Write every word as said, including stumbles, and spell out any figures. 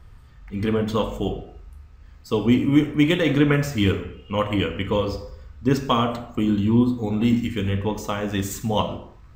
increments of four. So we, we, we get increments here, not here, because this part we will use only if your network size is small.